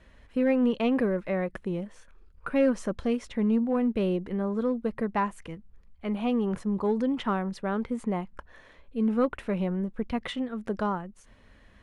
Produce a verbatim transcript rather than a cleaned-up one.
Fearing the anger of Erechtheus, Creusa placed her newborn babe in a little wicker basket, and hanging some golden charms round his neck, invoked for him the protection of the gods.